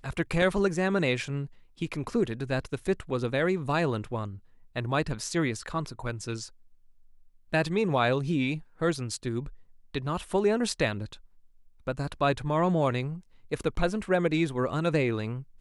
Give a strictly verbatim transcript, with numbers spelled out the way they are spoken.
After careful examination, he concluded that the fit was a very violent one, and might have serious consequences. That meanwhile he, Herzenstube, did not fully understand it, but that by tomorrow morning, if the present remedies were unavailing,